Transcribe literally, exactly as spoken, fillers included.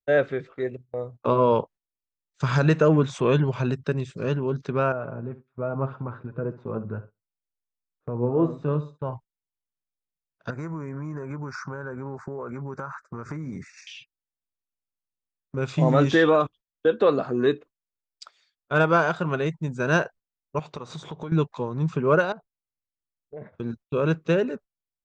لافف كده اه. اه. فحليت اول سؤال وحليت تاني سؤال، وقلت بقى الف بقى مخمخ لتالت سؤال ده. اه. فببص يا اسطى، اجيبه يمين اجيبه شمال اجيبه فوق اجيبه تحت، مفيش. وعملت ايه مفيش. بقى؟ كتبت ولا حليت؟ انا بقى اخر ما لقيتني اتزنقت، رحت رصص له كل القوانين في الورقه في السؤال التالت،